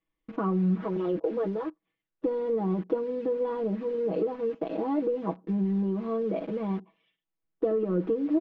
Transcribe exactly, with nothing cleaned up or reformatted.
Phòng hàng ngày của mình á, cho nên là trong tương lai mình hông nghĩ là Hân sẽ đi học, ừm, nhiều hơn để mà trau dồi kiến thức.